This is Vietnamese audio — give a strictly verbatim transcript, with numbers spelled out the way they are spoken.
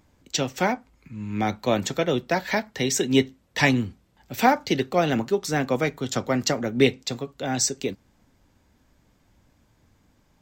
cho Pháp mà còn cho các đối tác khác thấy sự nhiệt thành. Pháp thì được coi là một quốc gia có vai trò quan trọng đặc biệt trong các uh, sự kiện